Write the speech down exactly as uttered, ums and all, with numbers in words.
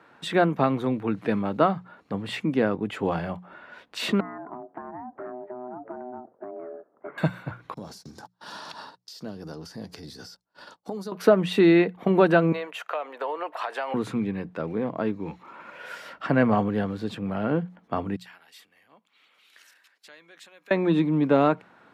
시간 방송 볼 때마다 너무 신기하고 좋아요. 친 고맙습니다. 친하게다고 생각해 주셔서. 홍석삼 씨, 홍 과장님 축하합니다. 오늘 과장으로 승진했다고요? 아이고, 한 해 마무리하면서 정말 마무리 잘 하시네요. 자, 인백션의 백뮤직입니다.